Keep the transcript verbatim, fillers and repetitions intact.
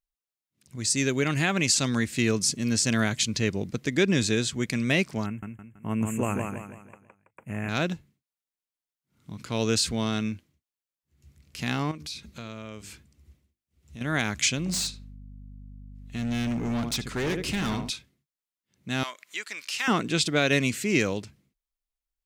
We see that we don't have any summary fields in this interaction table, but the good news is we can make one on the fly. Add, I'll call this one count of interactions, and then we want to create a count. Now, you can count just about any field,